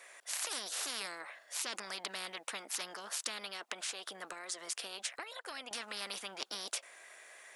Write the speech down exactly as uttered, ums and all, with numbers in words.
"See here," suddenly demanded Prince Zingle, standing up and shaking the bars of his cage. "Are you going to give me anything to eat?"